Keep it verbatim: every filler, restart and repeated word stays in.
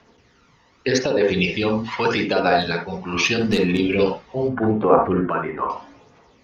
Esta definición fue citada en la conclusión del libro "Un punto azul pálido".